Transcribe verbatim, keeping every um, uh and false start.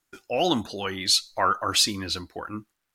all employees are, are seen as important.